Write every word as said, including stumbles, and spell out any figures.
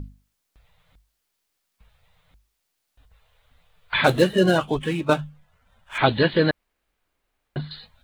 حدثنا قتيبة حدثنا